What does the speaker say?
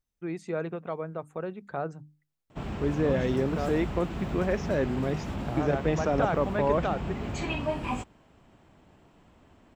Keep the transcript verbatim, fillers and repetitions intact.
Tudo isso e olha que eu trabalho ainda fora de casa. Pois é, Longe aí de eu não casa. sei quanto que tu recebe, mas se tu quiser Caraca, mas pensar na tá, como é que proposta. tá?